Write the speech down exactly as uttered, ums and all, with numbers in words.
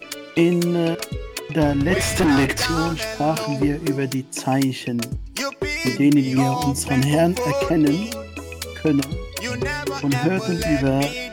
In der letzten Lektion sprachen wir über die Zeichen, mit denen wir unseren Herrn erkennen können, und hörten über